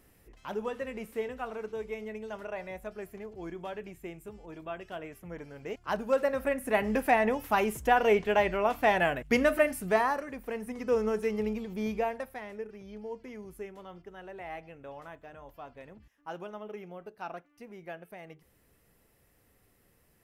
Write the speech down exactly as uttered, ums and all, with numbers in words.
അതുപോലെ തന്നെ ഡിസൈനും കളർ എടുത്ത് നോക്കി കഴിഞ്ഞാൽ നമ്മുടെ റെനേസ പ്ലസിന് ഒരുപാട് ഡിസൈൻസും ഒരുപാട് കളേഴ്സും വരുന്നുണ്ട്. അതുപോലെ തന്നെ ഫ്രണ്ട്സ് രണ്ട് ഫാനും ഫൈവ് സ്റ്റാർ റേറ്റഡ് ആയിട്ടുള്ള ഫാനാണ്. പിന്നെ ഫ്രണ്ട്സ് വേറൊരു ഡിഫറൻസ് എനിക്ക് തോന്നുന്നു വെച്ച് കഴിഞ്ഞിട്ടുണ്ടെങ്കിൽ വീഗാന്റെ ഫാനിൽ റീമോട്ട് യൂസ് ചെയ്യുമ്പോൾ നമുക്ക് നല്ല ലാഗ് ഉണ്ട് ഓൺ ആക്കാനും ഓഫ് ആക്കാനും. അതുപോലെ നമ്മൾ റീമോട്ട് കറക്റ്റ് വീഗാന്റെ ഫാനിക്ക്